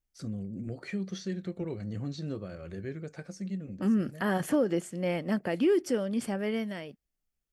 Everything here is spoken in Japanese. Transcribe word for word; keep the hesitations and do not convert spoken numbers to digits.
その目標としているところが日本人の場合はレベルが高すぎるんですようん。ね。ああ、そうですね。なんか流暢に喋れない